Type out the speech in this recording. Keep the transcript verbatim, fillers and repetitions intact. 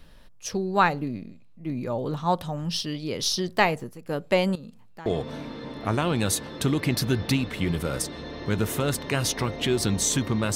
出外旅旅游，然后同时也是带着这个 Benny allowing us to look into the deep universe where the first gas structures and supermassive